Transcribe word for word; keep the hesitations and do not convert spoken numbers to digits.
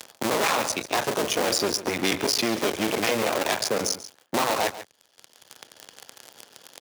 Morality, ethical choices, the, the pursuit of eudaimonia or excellence, moral